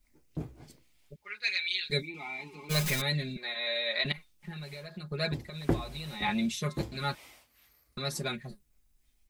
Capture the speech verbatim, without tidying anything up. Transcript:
كل ده جميل جميل، وعايز اقول لك كمان ان ان احنا مجالاتنا كلها بتكمل بعضينا، يعني مش شرط ان انا مثلا